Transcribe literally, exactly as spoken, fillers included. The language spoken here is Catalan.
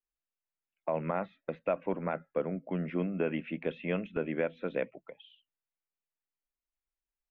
El mas està format per un conjunt d'edificacions de diverses èpoques.